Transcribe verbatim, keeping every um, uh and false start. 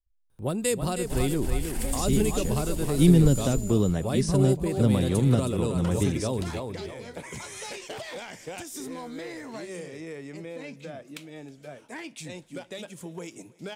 Именно так было написано на моем надгробном обелиске. This is my man right here. Yeah, yeah, your man is back. Thank you. Thank you. Thank you for waiting.